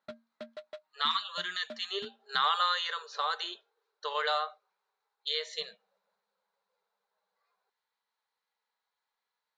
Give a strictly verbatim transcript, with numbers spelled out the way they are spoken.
நால் வருணத்தினில் நாலாயிரம் சாதி தோழா ஏசின்